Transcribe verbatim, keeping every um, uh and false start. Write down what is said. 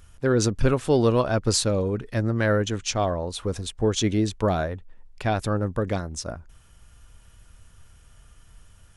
There is a pitiful little episode in the marriage of Charles with his Portuguese bride, Catherine of Braganza.